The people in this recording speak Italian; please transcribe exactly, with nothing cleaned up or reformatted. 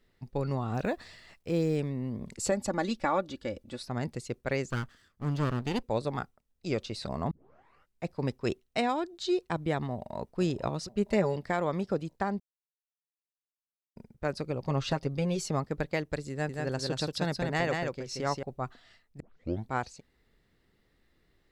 un po' noir, e senza Malika oggi, che giustamente si è presa un giorno di riposo, ma io ci sono. Eccomi qui. E oggi abbiamo qui ospite un caro amico di tanti, penso che lo conosciate benissimo, anche perché è il presidente dell'associazione Penelope, che si occupa di comparsi